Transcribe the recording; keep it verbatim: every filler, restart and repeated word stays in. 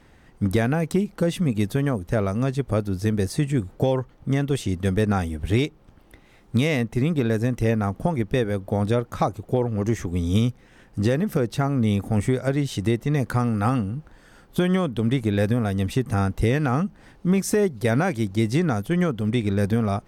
Janaki Kashmiki Tunok Telangaji Padu Zimbe Siju Kor Nyandoshi Dumbe Na Yubri. Nyan Tiringi Lezen Tena Kongi Bebe Gonjar Kaki Kor Ngurushugi, Jennifer Chang Ni Kongshu Ari Shidetine Kang Nang, Zunyo Dumdiki Ledun La Nyamshitan Tenang, Mixe Janaki Gejina Zunyo Dumdiki Ledun La